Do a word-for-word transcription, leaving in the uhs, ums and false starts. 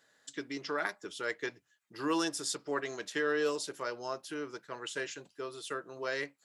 could be interactive. So I could drill into supporting materials if I want to, if the conversation goes a certain way.